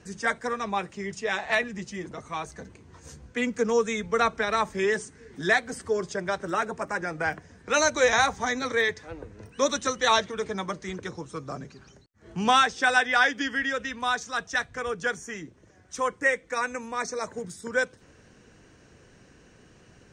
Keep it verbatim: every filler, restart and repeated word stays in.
Check करो ना market च एज दी चीज का खास करके पिंक नोजी बड़ा प्यारा फेस लेग स्कोर चंगा तो लग पता जाता है। राणा कोई है फाइनल रेट दो तो चलते आज के वीडियो के नंबर तीन के खूबसूरत दाने की माशाल्लाह जी। आज दी वीडियो दी माशाल्लाह चेक करो जर्सी छोटे कान माशाल्लाह खूबसूरत